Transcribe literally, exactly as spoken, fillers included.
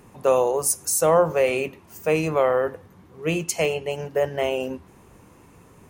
Those surveyed favored retaining the name.